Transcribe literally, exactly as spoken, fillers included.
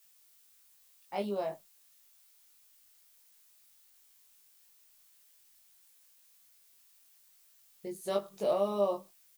ايوه. بالظبط اه.